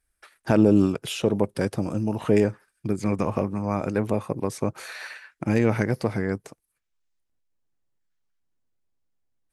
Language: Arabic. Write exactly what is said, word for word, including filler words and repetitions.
هل ال- الشوربة بتاعتها الملوخية لازم أدوقها قبل ما أقلبها أخلصها. أيوة، حاجات وحاجات.